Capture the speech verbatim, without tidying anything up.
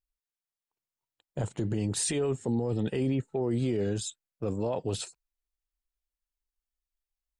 After being sealed for more than eighty-four years, the vault was